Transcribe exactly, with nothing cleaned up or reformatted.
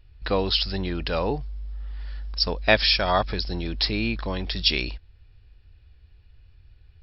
goes to the new Do. So F sharp is the new T going to G.